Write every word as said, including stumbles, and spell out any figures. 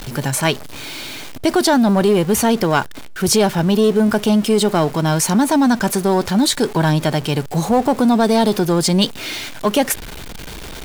りください。ペコちゃんの森ウェブサイトは、富士屋ファミリー文化研究所が行う様々な活動を楽しくご覧いただけるご報告の場であると同時に、お客